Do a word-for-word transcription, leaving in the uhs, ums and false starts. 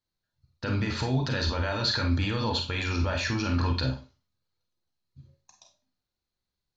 També fou tres vegades campió dels Països Baixos en ruta.